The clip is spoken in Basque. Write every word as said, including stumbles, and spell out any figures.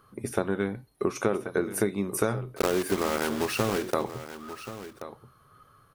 Izan ere, euskal eltzegintza tradizionalaren musa baitago.